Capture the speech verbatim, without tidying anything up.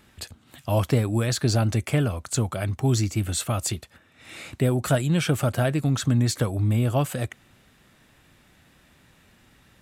Auch der U S-Gesandte Kellogg zog ein positives Fazit. Der ukrainische Verteidigungsminister Umerov erklärte,